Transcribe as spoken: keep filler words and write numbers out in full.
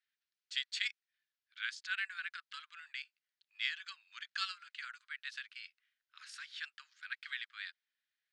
చిచ్చి, రెస్టారెంట్ వెనక తలుపు నుండి నేరుగా మురికాలంలోకి అడుగు పెట్టేసరికి అసహ్యంతో వెనక్కి వెళ్ళిపోయా.